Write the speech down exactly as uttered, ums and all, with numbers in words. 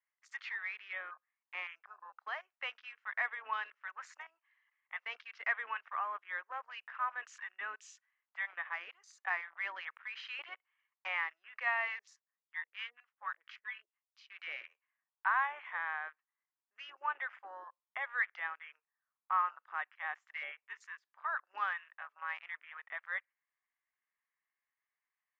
Stitcher Radio, and Google Play. Thank you for everyone for listening, and thank you to everyone for all of your lovely comments and notes during the hiatus. I really appreciate it, and you guys, you're in for a treat today. I have the wonderful Everett Downing on the podcast today. This is part one of my interview with Everett.